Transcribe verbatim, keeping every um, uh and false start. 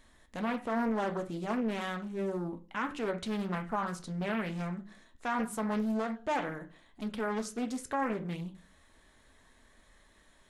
Then I fell in love with a young man who, after obtaining my promise to marry him, found someone he loved better and carelessly discarded me.